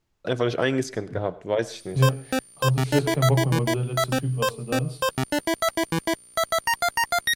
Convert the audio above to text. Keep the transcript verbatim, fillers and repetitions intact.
Einfach nicht eingescannt gehabt, weiß ich nicht. Ja, hatte ich jetzt keinen Bock mehr, weil der letzte Typ, was da ist.